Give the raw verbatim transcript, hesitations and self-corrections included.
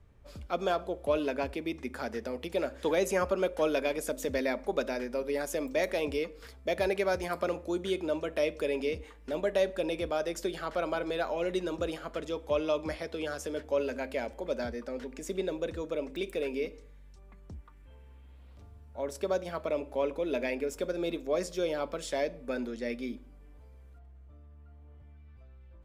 अब मैं आपको कॉल लगा के भी दिखा देता हूँ, ठीक है ना। तो गाइस यहाँ पर मैं कॉल लगा के सबसे पहले आपको बता देता हूँ। तो यहाँ से हम बैक आएंगे, बैक आने के बाद यहाँ पर हम कोई भी एक नंबर टाइप करेंगे। नंबर टाइप करने के बाद एक तो यहाँ पर हमारा मेरा ऑलरेडी नंबर यहाँ पर जो कॉल लॉग में है, तो यहाँ से मैं कॉल लगा के आपको बता देता हूँ। तो किसी भी नंबर के ऊपर हम क्लिक करेंगे और उसके बाद यहाँ पर हम कॉल को लगाएंगे। उसके बाद मेरी वॉइस जो यहाँ पर शायद बंद हो जाएगी।